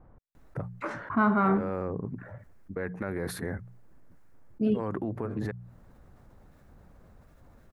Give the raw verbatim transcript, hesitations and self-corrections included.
था। हाँ हाँ। अ, बैठना कैसे है, ये और ऊपर से